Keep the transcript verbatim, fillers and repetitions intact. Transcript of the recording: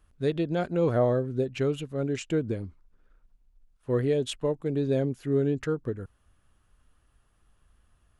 They did not know, however, that Joseph understood them, for he had spoken to them through an interpreter.